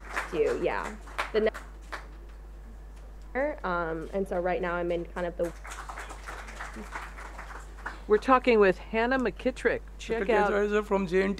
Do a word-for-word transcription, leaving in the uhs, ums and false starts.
do, yeah. The next, um, and so right now I'm in kind of the... We're talking with Hannah McKittrick. Check out... from J N T